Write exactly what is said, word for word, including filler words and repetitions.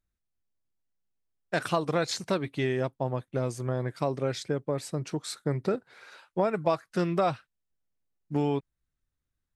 Ya kaldıraçlı tabii ki yapmamak lazım, yani kaldıraçlı yaparsan çok sıkıntı. Ama hani baktığında bu